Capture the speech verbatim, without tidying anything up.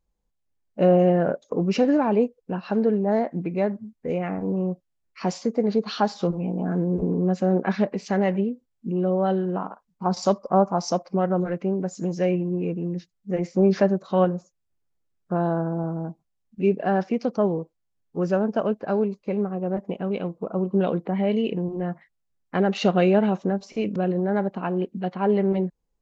آه ومش هكذب عليك، لا الحمد لله بجد يعني. حسيت ان في تحسن يعني عن مثلا اخر السنه دي، اللي هو ال- اتعصبت اه اتعصبت مره مرتين، بس مش زي ال- زي السنين اللي فاتت خالص. ف بيبقى في تطور. وزي ما انت قلت، اول كلمه عجبتني قوي، او اول جمله قلتها لي، ان انا مش هغيرها في نفسي، بل ان انا بتعلم بتعلم منها.